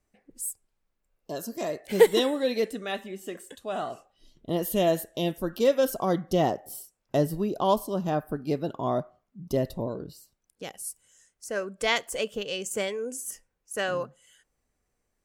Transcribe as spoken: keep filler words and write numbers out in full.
That's okay. Because then we're going to get to Matthew six twelve. And it says, and forgive us our debts as we also have forgiven our debtors. Yes. So debts, a k a sins. So